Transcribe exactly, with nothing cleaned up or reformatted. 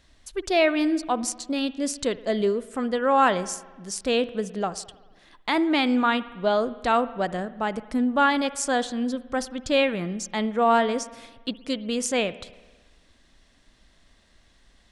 Presbyterians obstinately stood aloof from the Royalists. The state was lost, and men might well doubt whether, by the combined exertions of Presbyterians and Royalists, it could be saved.